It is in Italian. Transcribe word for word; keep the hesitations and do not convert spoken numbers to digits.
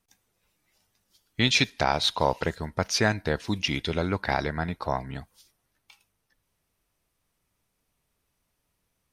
In città scopre che un paziente è fuggito dal locale manicomio.